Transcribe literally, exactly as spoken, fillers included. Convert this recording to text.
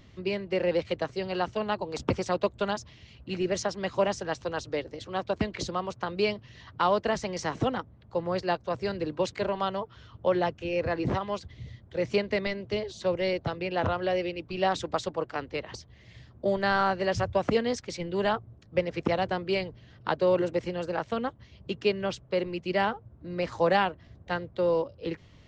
También de revegetación en la zona con especies autóctonas y diversas mejoras en las zonas verdes. Una actuación que sumamos también a otras en esa zona, como es la actuación del Bosque Romano o la que realizamos recientemente sobre también la Rambla de Benipila a su paso por Canteras. Una de las actuaciones que sin duda beneficiará también a todos los vecinos de la zona y que nos permitirá mejorar tanto el